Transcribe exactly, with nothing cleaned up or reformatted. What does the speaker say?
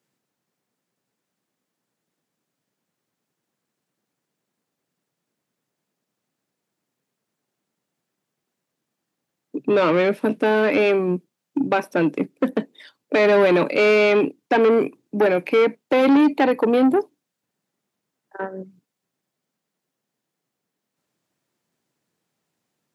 No, a mí me falta, em, bastante. Pero bueno, em, también, bueno, ¿qué peli te recomiendas? Ah,